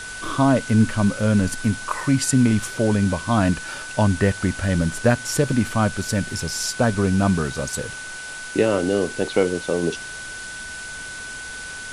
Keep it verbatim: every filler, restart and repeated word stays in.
high-income earners increasingly falling behind on debt repayments. That seventy-five percent is a staggering number, as I said. Yeah, no, thanks for having us on, Mister